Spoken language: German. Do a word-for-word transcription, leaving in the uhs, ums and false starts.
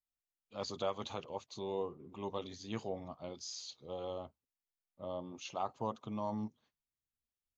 Also da wird halt oft so Globalisierung als äh, ähm, Schlagwort genommen.